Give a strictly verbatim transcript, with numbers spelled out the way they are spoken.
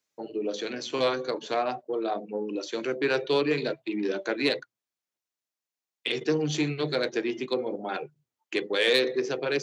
ondulaciones suaves causadas por la modulación respiratoria y la actividad cardíaca. Este es un signo característico normal, que puede desaparecer